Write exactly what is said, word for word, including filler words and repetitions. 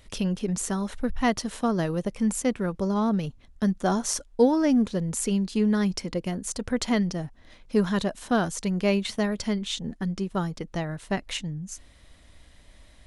King himself prepared to follow with a considerable army, and thus all England seemed united against a pretender who had at first engaged their attention and divided their affections.